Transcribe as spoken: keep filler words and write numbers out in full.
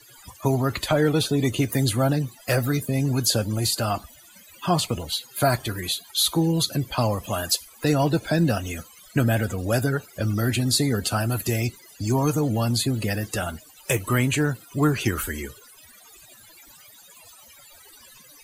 who work tirelessly to keep things running, everything would suddenly stop. Hospitals, factories, schools, and power plants, they all depend on you. No matter the weather, emergency, or time of day, you're the ones who get it done. At Grainger, we're here for you.